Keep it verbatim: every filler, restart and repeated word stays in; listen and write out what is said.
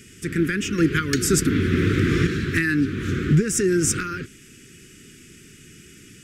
It's a conventionally powered system. And this is... Uh